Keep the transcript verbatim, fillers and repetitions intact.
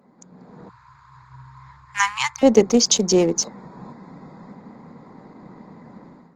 на метре две тысячи девять